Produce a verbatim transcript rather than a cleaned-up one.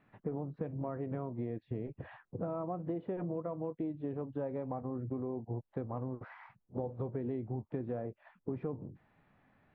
এবং সেন্ট মার্টিনেও গিয়েছি। তা আমার দেশের মোটামুটি যেসব জায়গায় মানুষগুলো ঘুরতে, মানুষ বন্ধ পেলেই ঘুরতে যায়, ওইসব